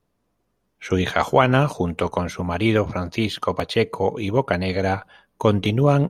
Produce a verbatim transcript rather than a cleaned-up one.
Su hija Juana, junto con su marido Francisco Pacheco y Bocanegra, continúan